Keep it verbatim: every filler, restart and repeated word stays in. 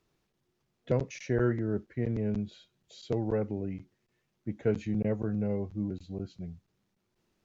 Don't share your opinions so readily, because you never know who is listening.